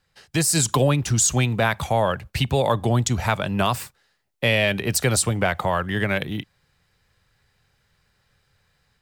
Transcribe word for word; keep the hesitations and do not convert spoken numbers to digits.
This is going to swing back hard. People are going to have enough, and it's going to swing back hard. You're going to...